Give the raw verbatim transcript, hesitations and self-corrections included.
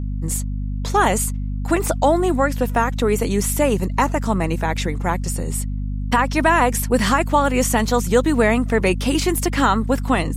Plus, Quince only works with factories that use safe and ethical manufacturing practices. Pack your bags with high-quality essentials you'll be wearing for vacations to come with Quince.